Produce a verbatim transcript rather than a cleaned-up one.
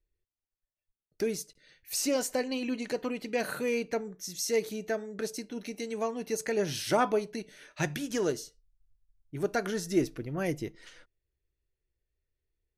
То есть все остальные люди, которые тебя хейтят, там всякие там проститутки, тебя не волнуют, тебе сказали жаба, и ты обиделась. И вот так же здесь, понимаете?